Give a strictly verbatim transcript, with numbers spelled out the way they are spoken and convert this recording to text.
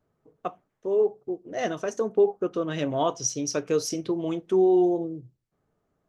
há pouco, é, não faz tão pouco que eu tô no remoto, assim, só que eu sinto muito